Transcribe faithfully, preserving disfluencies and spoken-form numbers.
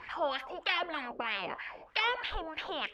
โพสที่แก้มลงไปอ่ะแก้มพิมพ์ผิด